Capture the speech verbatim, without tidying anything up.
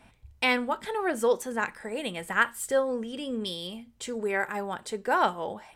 And what kind of results is that creating? Is that still leading me to where I want to go?